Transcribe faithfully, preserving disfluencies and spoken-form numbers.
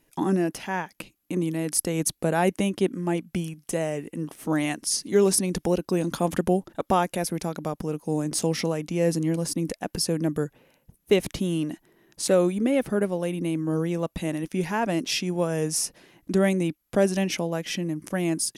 on an attack in the United States, but I think it might be dead in France. You're listening to Politically Uncomfortable, a podcast where we talk about political and social ideas, and you're listening to episode number fifteen. So you may have heard of a lady named Marie Le Pen, and if you haven't, she was, during the presidential election in France,